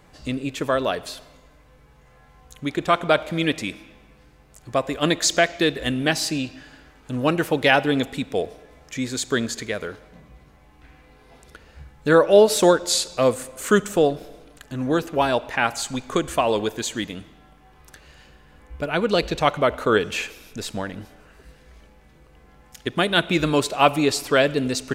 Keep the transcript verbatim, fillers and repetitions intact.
in each of our lives. We could talk about community, about the unexpected and messy and wonderful gathering of people Jesus brings together. There are all sorts of fruitful and worthwhile paths we could follow with this reading. But I would like to talk about courage this morning. It might not be the most obvious thread in this